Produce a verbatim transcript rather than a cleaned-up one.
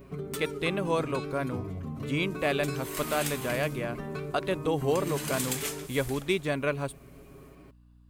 ਕਿ ਤਿੰਨ ਹੋਰ ਲੋਕਾਂ ਨੂੰ ਜੀਨ ਟੈਲਨ ਹਸਪਤਾਲ ਲਿਜਾਇਆ ਗਿਆ ਅਤੇ ਦੋ ਹੋਰ ਲੋਕਾਂ ਨੂੰ ਯਹੂਦੀ ਜਨਰਲ ਹਸਪਤਾਲ